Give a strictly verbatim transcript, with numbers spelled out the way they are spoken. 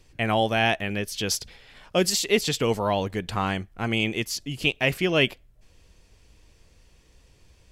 and all that, and it's just, oh, it's just, it's just overall a good time. I mean, it's, you can't, I feel like